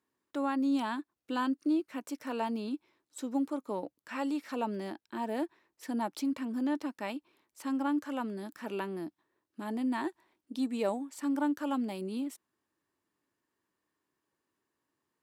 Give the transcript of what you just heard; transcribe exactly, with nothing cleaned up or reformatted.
टवानीया प्लान्टनि खाथिखालानि सुबुंफोरखौ खालि खालामनो आरो सोनाबथिं थांहोनो थाखाय सांग्रां खालामनो खारलाङो, मानोना गिबियाव सांग्रां खालामनायनि